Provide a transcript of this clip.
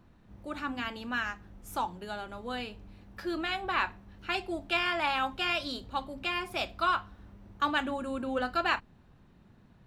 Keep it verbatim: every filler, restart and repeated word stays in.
กูทำงานนี้มาสองเดือนแล้วนะเว้ยคือแม่งแบบให้กูแก้แล้วแก้อีกพอกูแก้เสร็จก็เอามาดูดูดูแล้วก็แบบ